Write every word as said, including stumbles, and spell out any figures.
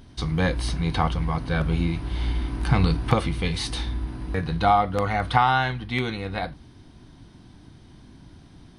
some bets, and he talked to him about that, but he kind of looked puffy faced. The dog don't have time to do any of that